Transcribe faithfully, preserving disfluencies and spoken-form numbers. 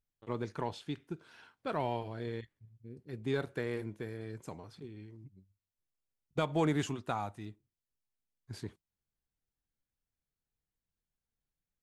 quello del CrossFit, però è, è divertente, insomma, sì, dà buoni risultati. Sì.